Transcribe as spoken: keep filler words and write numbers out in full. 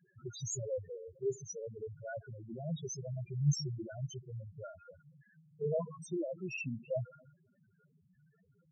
questo sarebbe, questo sarebbe l'entrata nel bilancio, sarà anche messo il bilancio come entrata, però sulla uscita